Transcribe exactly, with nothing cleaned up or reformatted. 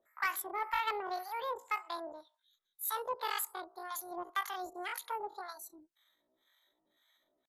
Qualsevol programa lliure ens pot vendre, sempre que respectin les llibertats originals que el defineixen.